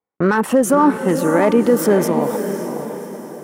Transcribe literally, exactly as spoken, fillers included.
My fizzle is ready to sizzle.